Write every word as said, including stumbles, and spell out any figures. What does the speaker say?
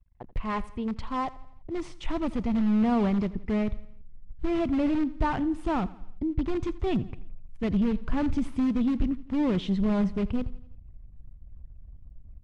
but past being taught, and his troubles had done him no end of good, for he had made him doubt himself and begin to think, so that he had come to see that he had been foolish as well as wicked.